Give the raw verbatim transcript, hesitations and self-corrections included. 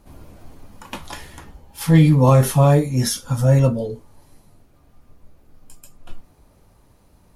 Free Wi-Fi is available.